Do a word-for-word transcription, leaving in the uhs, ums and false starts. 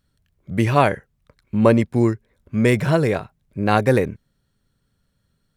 Bihar, Manipur, Meghalaya, Nagaland